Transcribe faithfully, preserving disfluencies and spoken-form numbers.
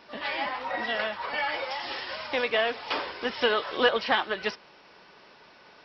Yeah. Here we go. This is a little chap that just